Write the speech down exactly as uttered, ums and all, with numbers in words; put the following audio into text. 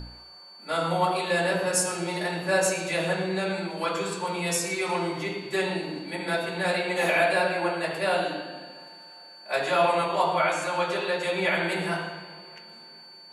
ما هو إلا نفس من أنفاس جهنم وجزء يسير جدا مما في النار من العذاب والنكال، أجارنا الله عز وجل جميعا منها.